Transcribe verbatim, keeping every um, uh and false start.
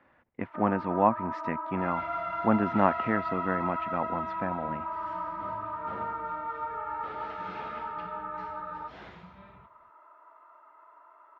If one is a walking stick, you know, one does not care so very much about one's family.